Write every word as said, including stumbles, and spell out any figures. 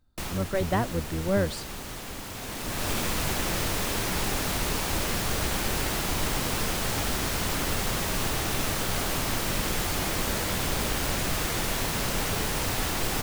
I'm afraid that would be worse.